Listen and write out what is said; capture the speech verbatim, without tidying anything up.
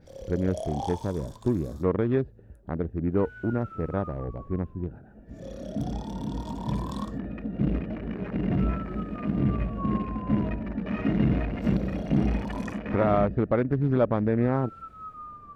Premios Princesa de Asturias. Los Reyes han recibido una cerrada ovación a su llegada. Tras el paréntesis de la pandemia,